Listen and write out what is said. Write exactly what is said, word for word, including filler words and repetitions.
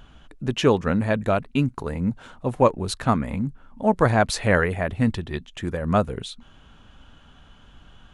The children had got inkling of what was coming, or perhaps Harry had hinted it to their mothers.